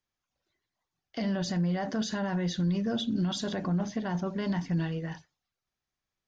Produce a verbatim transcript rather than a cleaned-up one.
En los Emiratos Árabes Unidos no se reconoce la doble nacionalidad.